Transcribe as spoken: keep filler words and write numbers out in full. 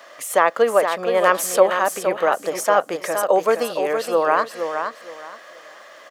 Exactly what exactly you mean, and I'm so happy so you brought this up because, because over the years, over the Laura, years, Laura